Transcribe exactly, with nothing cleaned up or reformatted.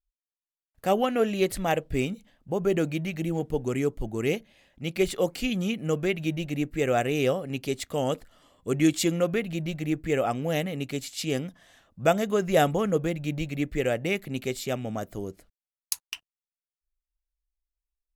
Kawuono liet mar piny bobedo gi digri mopogore opogore, nikech okinyi nobed gi digri piero ariyo nikech koth, odiechieng' nobed gi digri piero ang'wen nikech chieng', bang'e godhiambo nobed gi digri piero adek nikech yamo mathoth.